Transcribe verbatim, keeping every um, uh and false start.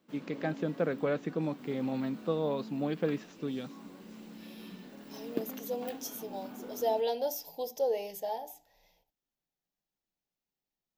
¿Y qué canción te recuerda así como que momentos muy felices tuyos? Ay, no, es que son muchísimas. O sea, hablando justo de esas,